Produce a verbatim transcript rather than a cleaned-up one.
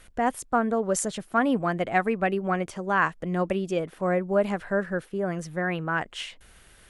Beth's bundle was such a funny one that everybody wanted to laugh, but nobody did, for it would have hurt her feelings very much.